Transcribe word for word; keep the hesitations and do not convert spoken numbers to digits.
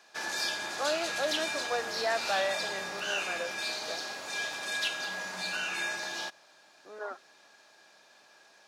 Hoy, hoy no es un buen día para en el mundo de Marosita. No.